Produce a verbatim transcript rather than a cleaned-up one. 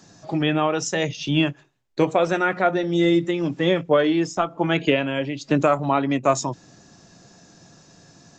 Comer na hora certinha. Tô fazendo academia aí tem um tempo, aí sabe como é que é, né? A gente tenta arrumar alimentação